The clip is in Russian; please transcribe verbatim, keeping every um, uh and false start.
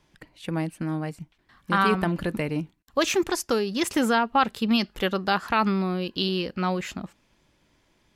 Що мається на увазі? Які а, там критерии? Очень простой. Если зоопарк имеет природоохранную и научную